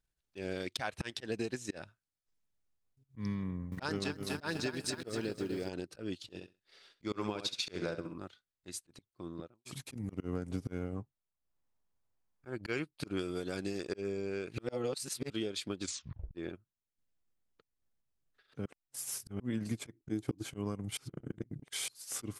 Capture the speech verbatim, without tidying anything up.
e, kertenkele deriz ya. Hmm, Bence evet, evet. bence bir tık öyle duruyor yani, tabii ki yoruma açık şeyler bunlar. Estetik konular ama. Çirkin duruyor bence de ya. Ha, garip duruyor böyle hani, e, Hıvevros bir yarışmacısı diyor. Evet. Bu ilgi çekmeye çalışıyorlarmış. Öyleymiş. Sırf